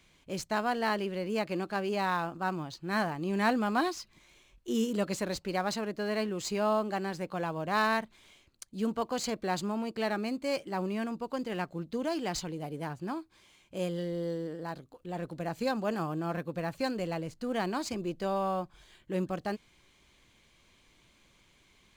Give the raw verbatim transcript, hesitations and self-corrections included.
Estaba la librería que no cabía, vamos, nada, ni un alma más, y lo que se respiraba sobre todo era ilusión, ganas de colaborar, y un poco se plasmó muy claramente la unión un poco entre la cultura y la solidaridad, ¿no? El, la, la recuperación, bueno, no recuperación de la lectura, ¿no? Se invitó lo importante.